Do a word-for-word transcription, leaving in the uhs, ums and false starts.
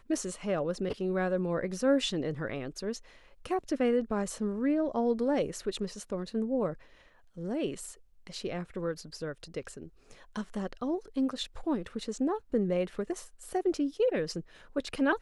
Missus Hale was making rather more exertion in her answers, captivated by some real old lace which Missus Thornton wore. Lace, as she afterwards observed to Dixon, of that old English point which has not been made for this seventy years, and which cannot